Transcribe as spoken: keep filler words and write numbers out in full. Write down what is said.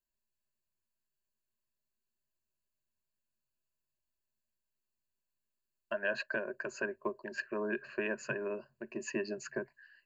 Mano, eu acho que a, que a série que eu conheci foi, foi essa aí da, da Casey Agents, cara.